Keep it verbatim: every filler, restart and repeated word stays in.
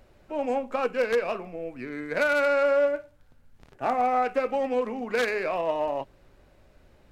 Pour mon cadet, allons mon vieux, t'as de bon me rouler, ah.